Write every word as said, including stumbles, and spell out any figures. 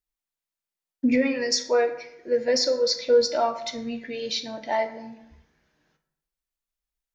During this work, the vessel was closed off to recreational diving.